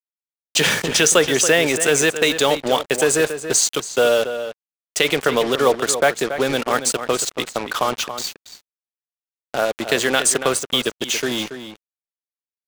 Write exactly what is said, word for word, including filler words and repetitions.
just like you're saying, it's as if they don't want, it's as if the, the taken from a literal perspective, women aren't supposed to become conscious. Uh, because you're not supposed to eat of the tree